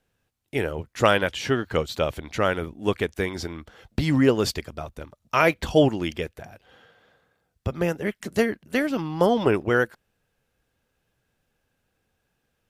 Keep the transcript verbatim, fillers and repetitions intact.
you know, trying not to sugarcoat stuff and trying to look at things and be realistic about them. I totally get that. But man, there, there, there's a moment where it